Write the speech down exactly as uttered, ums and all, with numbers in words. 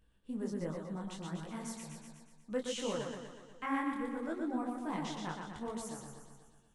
He was built much like Estra, but shorter, and with a little more flesh about the torso.